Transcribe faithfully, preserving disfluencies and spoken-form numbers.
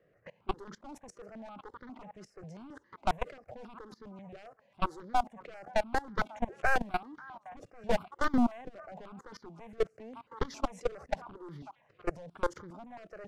Et donc je pense que c'est vraiment important qu'on puisse se dire qu'avec un projet comme celui-là, ils ont eu en tout cas pas mal d'atouts en main pour pouvoir eux-mêmes, encore une fois, se développer et choisir leur parcours de vie. Et donc euh, je trouve vraiment intéressant